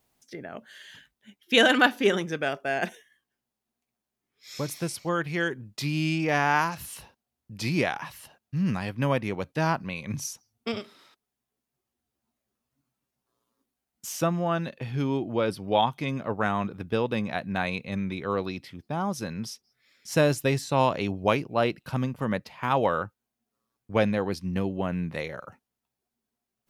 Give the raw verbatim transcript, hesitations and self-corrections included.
you know, feeling my feelings about that. What's this word here? Diath? Diath. Hmm, I have no idea what that means. Mm. Someone who was walking around the building at night in the early two thousands says they saw a white light coming from a tower when there was no one there.